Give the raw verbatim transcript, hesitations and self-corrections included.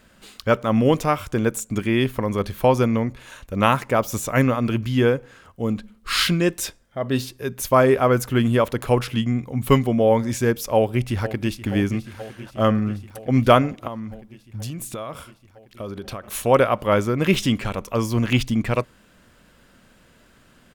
Wir hatten am Montag den letzten Dreh von unserer T V-Sendung. Danach gab es das ein oder andere Bier und Schnitt habe ich zwei Arbeitskollegen hier auf der Couch liegen, um fünf Uhr morgens, ich selbst auch richtig hackedicht gewesen, ähm, um dann am Dienstag, also der Tag vor der Abreise, einen richtigen Kater, also so einen richtigen Kater